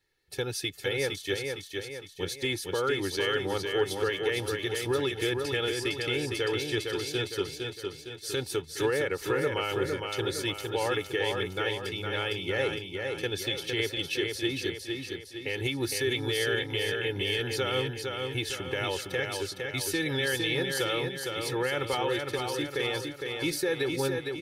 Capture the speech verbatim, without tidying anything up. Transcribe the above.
Tennessee fans, just, fans, just, just when Steve Spurrier was there and won four straight games against really good Tennessee teams, there was just a sense of sense of sense of dread. A friend of mine was at Tennessee Florida game in nineteen ninety-eight, Tennessee's championship season, and he was sitting there in, in the end zone. He's from Dallas, Texas. He's sitting there in the end zone. He's surrounded by all these Tennessee fans. He said that when